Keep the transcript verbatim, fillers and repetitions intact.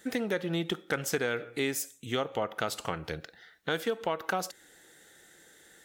One thing that you need to consider is your podcast content. Now, if your podcast